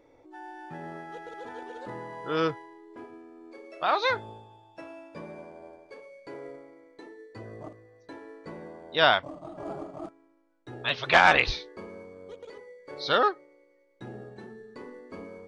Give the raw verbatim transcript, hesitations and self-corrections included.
Uh, Bowser? Yeah. I forgot it. Sir?